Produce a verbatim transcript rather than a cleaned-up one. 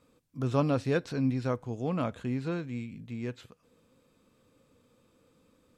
besonders jetzt in dieser Corona-Krise, die, die jetzt